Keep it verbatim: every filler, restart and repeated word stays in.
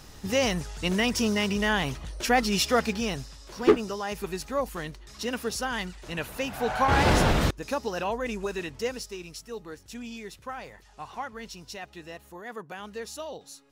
Then, in nineteen ninety-nine, tragedy struck again, claiming the life of his girlfriend, Jennifer Syme, in a fateful car accident. The couple had already weathered a devastating stillbirth two years prior, a heart-wrenching chapter that forever bound their souls.